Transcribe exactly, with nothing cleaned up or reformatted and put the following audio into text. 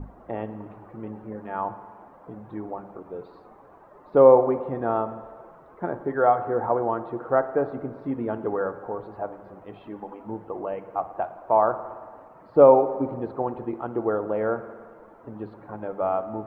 and we can come in here now and do one for this. So we can um, kind of figure out here how we want to correct this. You can see the underwear, of course, is having some issue when we move the leg up that far. So we can just go into the underwear layer and just kind of uh, move